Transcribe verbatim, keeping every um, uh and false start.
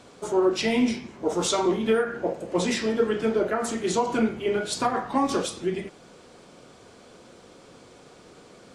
for a change or for some leader or opposition leader within the country is often in a stark contrast with the